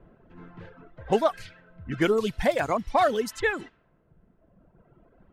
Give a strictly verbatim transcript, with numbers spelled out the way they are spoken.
Hold up! You get early payout on parlays, too!